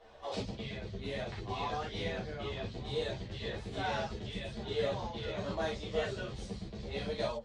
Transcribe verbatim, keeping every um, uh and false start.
Oh yeah, yeah, yeah, yeah, yeah, yeah, yeah, yeah, yeah, yeah. The mighty versus. Here we go.